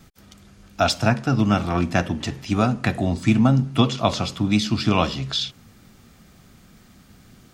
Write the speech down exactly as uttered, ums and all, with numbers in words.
Es tracta d'una realitat objectiva que confirmen tots els estudis sociològics.